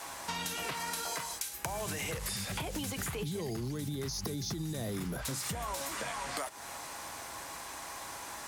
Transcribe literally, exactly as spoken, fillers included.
All the hits. Hit music station. Your radio station name. Let's go. Back, back.